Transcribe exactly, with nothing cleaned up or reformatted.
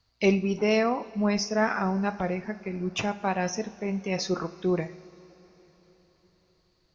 El video muestra a una pareja que lucha para hacer frente a su ruptura.